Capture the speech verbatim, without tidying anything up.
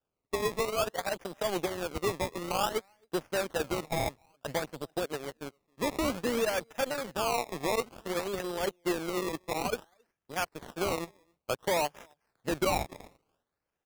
I had some trouble getting it, but in my defense, I did have a bunch of equipment with it. This is the uh, tetherball rope swing, and like the Amelia Claus, you have to swing across the dock.